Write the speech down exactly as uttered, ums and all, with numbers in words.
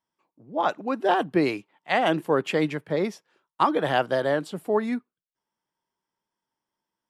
What would that be? And for a change of pace, I'm going to have that answer for you